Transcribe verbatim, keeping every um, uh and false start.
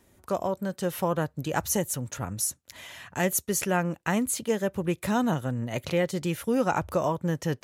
Abgeordnete forderten die Absetzung Trumps. Als bislang einzige Republikanerin erklärte die frühere Abgeordnete